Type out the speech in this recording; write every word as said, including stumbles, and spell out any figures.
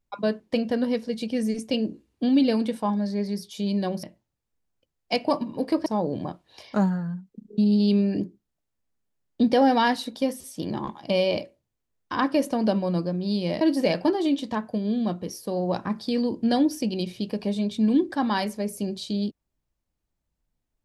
acaba tentando refletir que existem um milhão de formas de existir, e não é qua- o que eu quero é só uma. Aham. E então eu acho que assim, ó, é, a questão da monogamia, quero dizer, é, quando a gente tá com uma pessoa, aquilo não significa que a gente nunca mais vai sentir